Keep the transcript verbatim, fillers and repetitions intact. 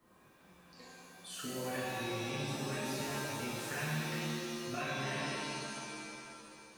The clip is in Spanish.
Su obra tiene influencia de Frank Barnard.